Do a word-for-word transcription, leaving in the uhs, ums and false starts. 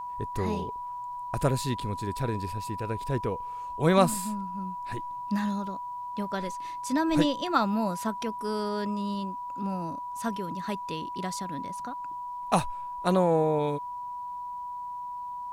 えっと、はい、新しい気持ちでチャレンジさせていただきたいと思います、うんうんうん、はい、なるほど、了解です。ちなみに今もう作曲にもう作業に入っていらっしゃるんですか？あ、あのー